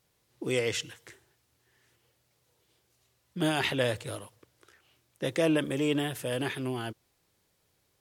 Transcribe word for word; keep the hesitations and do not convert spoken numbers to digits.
ويعيش لك. ما أحلاك يا رب، تكلم إلينا فنحن